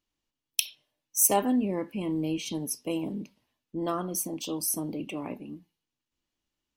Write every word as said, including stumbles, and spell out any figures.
Seven European nations banned non-essential Sunday driving.